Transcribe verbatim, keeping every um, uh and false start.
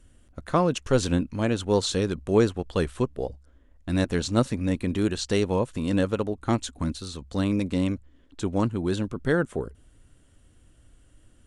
A college president might as well say that boys will play football, and that there's nothing they can do to stave off the inevitable consequences of playing the game to one who isn't prepared for it.